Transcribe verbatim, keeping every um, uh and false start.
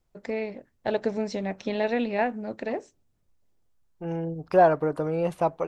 lo que, a lo que funciona aquí en la realidad, ¿no crees? Mm, claro, pero también está,